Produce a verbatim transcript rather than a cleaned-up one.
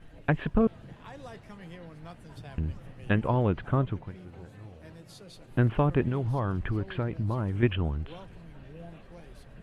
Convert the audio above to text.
I suppose. I like coming here when nothing's happening for me. And all its consequences. And, and thought it no harm to excite my vigilance.